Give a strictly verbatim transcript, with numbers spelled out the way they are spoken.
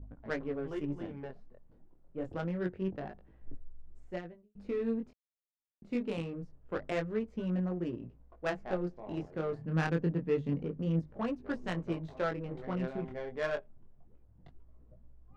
regular season. I completely missed it. Yes, let me repeat that. seventy-two two games for every team in the league. West Coast, East Coast, no matter the division. It means points percentage starting in twenty-two. I'm going to get it.